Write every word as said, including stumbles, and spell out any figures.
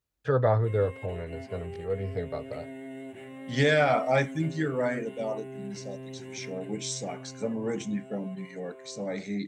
Sure about who their opponent is going to be. What do you think about that? Yeah, I think you're right about it being the Celtics for sure, which sucks because I'm originally from New York, so I hate